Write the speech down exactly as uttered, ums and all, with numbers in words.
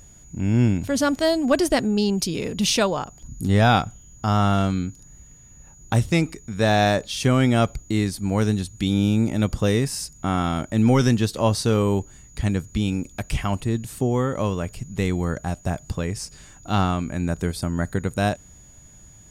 mm. for something. What does that mean to you to show up? Yeah. Um, I think that showing up is more than just being in a place uh, and more than just also kind of being accounted for. Oh, like they were at that place um, and that there's some record of that.